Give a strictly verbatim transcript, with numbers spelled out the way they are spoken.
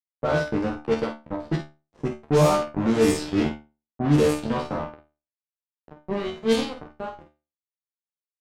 face les indicateurs financiers. C'est quoi l'E S G ou la finance à l'impact?